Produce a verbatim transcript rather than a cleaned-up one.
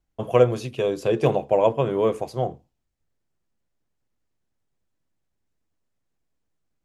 Un problème aussi que ça a été, on en reparlera après, mais ouais, forcément.